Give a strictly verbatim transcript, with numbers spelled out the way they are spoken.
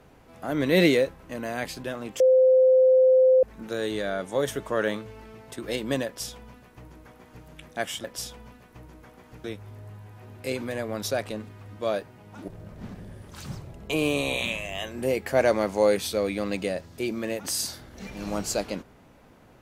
I'm an idiot, and I accidentally the uh, voice recording to eight minutes. Actually, it's eight minute one second, but and they cut out my voice, so you only get eight minutes and one second.